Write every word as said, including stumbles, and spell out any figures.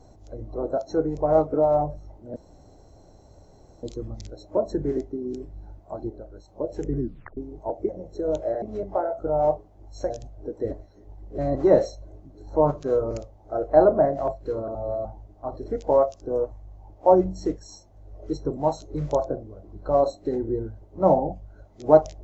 introductory paragraph, management responsibility, auditor responsibility, audit manager, and opinion paragraph, section the date. And yes, for the uh, element of the audit report, the point six is the most important one, because they will know what